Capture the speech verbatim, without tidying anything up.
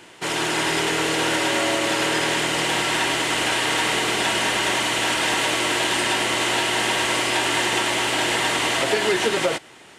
I think we should have